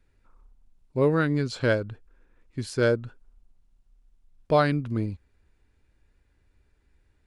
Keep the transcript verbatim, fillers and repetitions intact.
Lowering his head, he said, "Bind me."